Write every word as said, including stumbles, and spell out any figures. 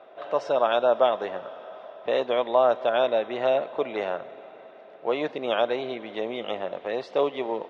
يقتصر على بعضها فيدعو الله تعالى بها كلها ويثني عليه بجميعها، فيستوجب